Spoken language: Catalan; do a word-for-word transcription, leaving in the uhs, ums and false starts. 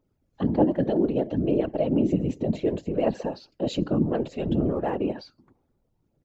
En cada categoria també hi ha premis i distincions diverses, així com mencions honoràries.